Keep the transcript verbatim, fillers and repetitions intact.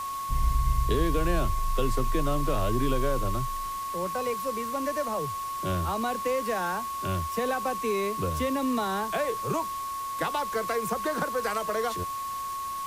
ए गणिया, कल सबके नाम का हाजिरी लगाया था ना? टोटल एक सौ बीस बंदे थे भाऊ। अमर तेजा, छेलापति, चिन्नम्मा। रुक, क्या बात करता है? इन सबके घर पे जाना पड़ेगा?